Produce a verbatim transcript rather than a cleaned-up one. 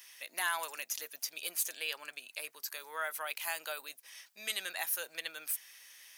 Now I want it delivered to me instantly. I want to be able to go wherever I can go with minimum effort, minimum